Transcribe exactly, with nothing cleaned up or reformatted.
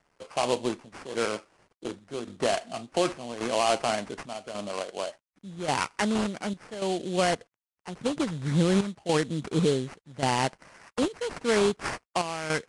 probably consider is good debt. Unfortunately, a lot of times it's not done the right way. Yeah, I mean, and so what I think is really important is that interest rates are